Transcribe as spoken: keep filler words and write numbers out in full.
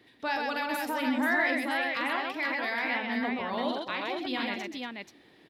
But, but what I was telling her is, like, I don't care where I am in the world. I can be on it.